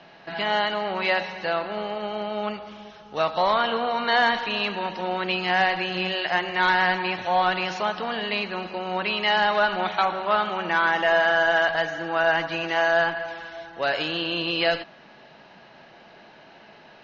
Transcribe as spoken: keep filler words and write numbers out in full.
كانوا يفترون وقالوا ما في بطون هذه الأنعام خالصة لذكورنا ومحرم على أزواجنا وإن يكن